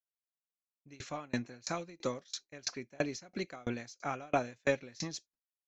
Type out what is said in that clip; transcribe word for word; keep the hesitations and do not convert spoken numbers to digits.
Difon entre els auditors els criteris aplicables a l'hora de fer les inspeccions